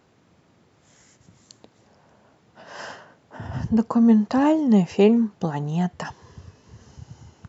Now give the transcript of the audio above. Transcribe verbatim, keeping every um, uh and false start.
документальный фильм планета